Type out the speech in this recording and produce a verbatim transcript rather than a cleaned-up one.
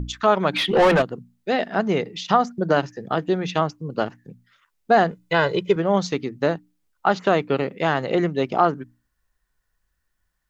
çıkarmak için oynadım. Ve hani şans mı dersin, acemi şanslı mı dersin? Ben yani iki bin on sekizde aşağı yukarı yani elimdeki az bir